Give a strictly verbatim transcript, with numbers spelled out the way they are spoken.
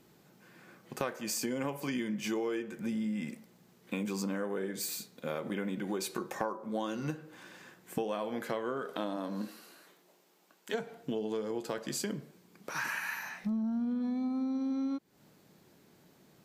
We'll talk to you soon. Hopefully you enjoyed the Angels and Airwaves uh, We Don't Need to Whisper Part one full album cover. Um, yeah, we'll uh, we'll talk to you soon. Bye.